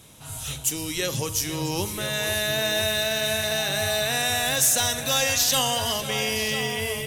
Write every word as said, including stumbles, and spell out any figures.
توی هجوم سنگای شامی